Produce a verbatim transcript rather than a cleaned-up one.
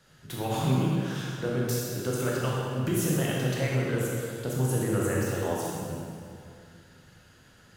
Wochen, damit das vielleicht noch ein bisschen mehr Entertainment ist, das muss der Leser selbst herausfinden.